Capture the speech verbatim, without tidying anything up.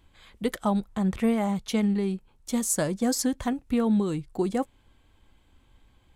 Đức ông Andrea Genli, cha sở giáo xứ Thánh Pio mười của giáo